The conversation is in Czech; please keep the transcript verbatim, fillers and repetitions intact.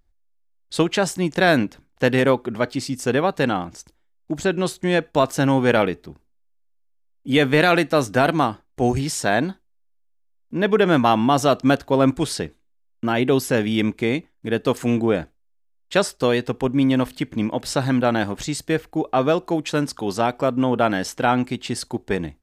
Současný trend, tedy rok dva tisíce devatenáct, upřednostňuje placenou viralitu. Je viralita zdarma pouhý sen? Nebudeme vám mazat med kolem pusy. Najdou se výjimky, kde to funguje. Často je to podmíněno vtipným obsahem daného příspěvku a velkou členskou základnou dané stránky či skupiny.